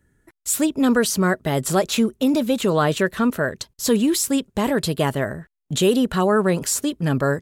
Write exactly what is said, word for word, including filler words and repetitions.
Sleep Number Smart Beds let you individualize your comfort so you sleep better together. J D Power ranks Sleep Number